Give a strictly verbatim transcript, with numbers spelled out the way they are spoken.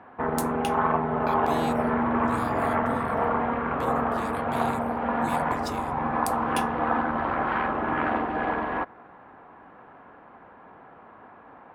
abiro nyago aboro bino pyera abiro wiya abicel.